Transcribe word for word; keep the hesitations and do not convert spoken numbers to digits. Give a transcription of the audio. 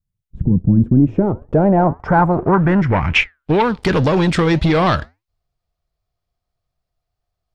Score points when you shop, dine out, travel, or binge watch. Or get a low intro A P R.